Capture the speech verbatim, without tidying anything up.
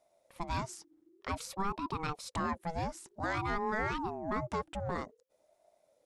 for this. I've sweated and I've starved for this, line on line and month after month.